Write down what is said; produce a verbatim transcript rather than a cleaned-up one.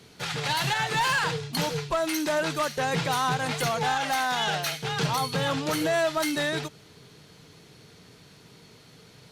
முப்பந்தல் கொட்டக்காரன் சொடல அவன் முன்னே வந்து